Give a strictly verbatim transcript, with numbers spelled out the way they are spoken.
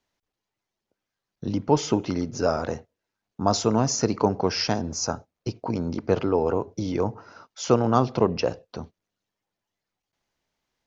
Li posso utilizzare, ma sono esseri con coscienza e quindi per loro io sono un altro oggetto.